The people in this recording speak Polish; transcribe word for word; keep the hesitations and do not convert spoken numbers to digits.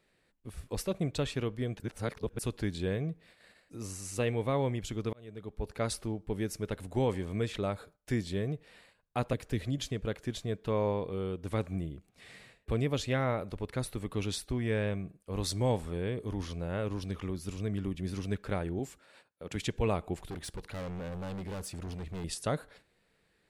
W ostatnim czasie robiłem tak co tydzień. Zajmowało mi przygotowanie jednego podcastu, powiedzmy tak w głowie, w myślach tydzień, a tak technicznie, praktycznie to dwa dni. Ponieważ ja do podcastu wykorzystuję rozmowy różne, różnych, z różnymi ludźmi z różnych krajów, oczywiście Polaków, których spotkałem na emigracji w różnych miejscach,